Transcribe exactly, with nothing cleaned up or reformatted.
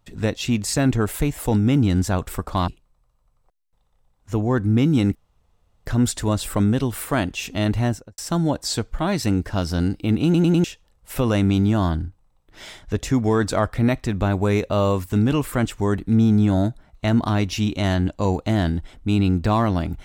that she'd send her faithful minions out for coffee. The word minion comes to us from Middle French and has a somewhat surprising cousin in English, filet mignon. The two words are connected by way of the Middle French word mignon, M I G N O N, meaning darling,